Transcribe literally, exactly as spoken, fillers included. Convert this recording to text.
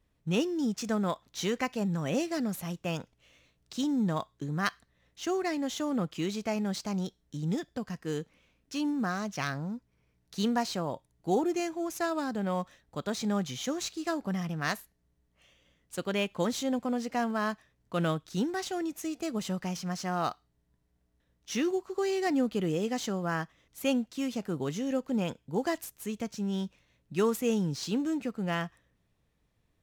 年に一度の中華圏の映画の祭典、金の馬、将来の将の旧字体の下に犬と書く金馬獎、金馬賞ゴールデンホースアワードの今年の授賞式が行われます。そこで今週のこの時間は、この金馬賞についてご紹介しましょう。中国語映画における映画賞は、せんきゅうひゃくごじゅうろくねんごがつついたちに行政院新聞局が